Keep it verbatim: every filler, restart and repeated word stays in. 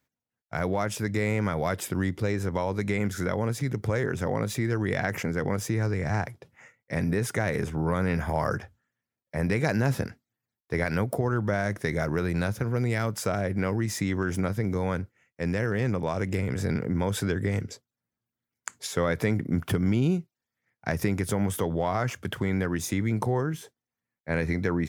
I watch the game. I watch the replays of all the games because I want to see the players. I want to see their reactions. I want to see how they act. And this guy is running hard. And they got nothing. They got no quarterback. They got really nothing from the outside, no receivers, nothing going. And they're in a lot of games, in most of their games. So I think, to me, I think it's almost a wash between their receiving cores. And I think their re-